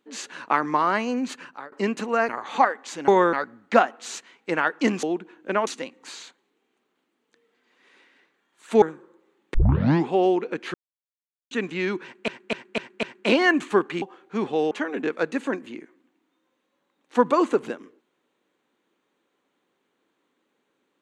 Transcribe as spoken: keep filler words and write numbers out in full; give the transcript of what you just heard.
our minds, our intellect, our hearts, and our guts, in our insides and our instincts. For who hold a Christian view, and for people who hold alternative, a different view. For both of them.